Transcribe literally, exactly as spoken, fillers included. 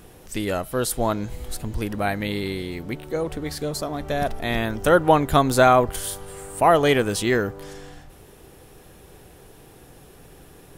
The uh, first one was completed by me a week ago, two weeks ago, something like that. And third one comes out far later this year.